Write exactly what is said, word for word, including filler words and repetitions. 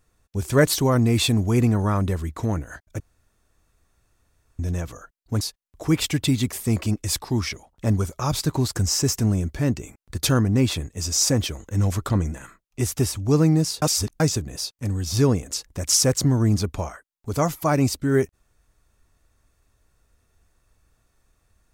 With threats to our nation waiting around every corner, than ever. Once, quick strategic thinking is crucial, and with obstacles consistently impending, determination is essential in overcoming them. It's this willingness, decisiveness, and resilience that sets Marines apart. With our fighting spirit,